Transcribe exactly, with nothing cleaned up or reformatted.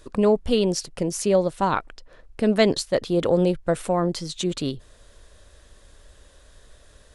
took no pains to conceal the fact, convinced that he had only performed his duty.